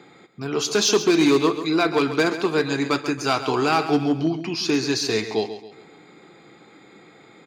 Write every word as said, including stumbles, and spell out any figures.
Nello stesso periodo il lago Alberto venne ribattezzato Lago Mobutu Sese Seko.